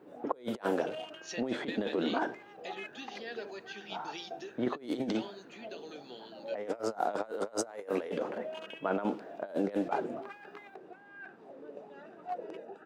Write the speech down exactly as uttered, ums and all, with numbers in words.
koy jàngal muy fitnatul mal yi koy indi ay rasaayir lay doon rek maanaam ngeen baal ma